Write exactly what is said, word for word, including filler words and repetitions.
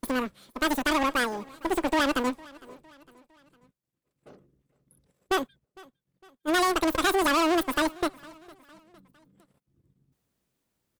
estimado. Capaz de soltar de Europa y creo que su cultura, ¿no? También. Bueno, ándale, para que nos trajéramos ya unas postales.